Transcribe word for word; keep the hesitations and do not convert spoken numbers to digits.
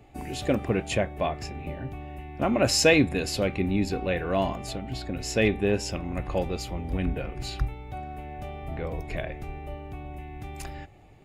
I'm just going to put a checkbox in here. And I'm going to save this so I can use it later on. So I'm just going to save this, and I'm going to call this one Windows. Go OK.